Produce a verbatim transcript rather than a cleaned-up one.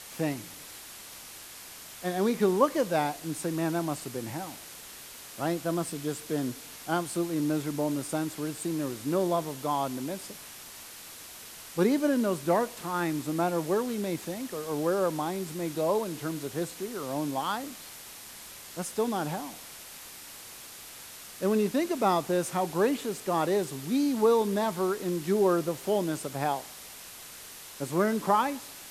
thing. And, and we could look at that and say, man, that must have been hell, right? That must have just been absolutely miserable in the sense where it seemed there was no love of God in the midst of it. But even in those dark times, no matter where we may think or, or where our minds may go in terms of history or our own lives, that's still not hell. And when you think about this, how gracious God is, we will never endure the fullness of hell. As we're in Christ,